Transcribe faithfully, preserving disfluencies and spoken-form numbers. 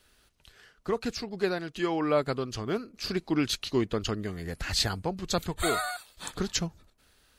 그렇게 출구 계단을 뛰어 올라가던 저는 출입구를 지키고 있던 전경에게 다시 한번 붙잡혔고 그렇죠.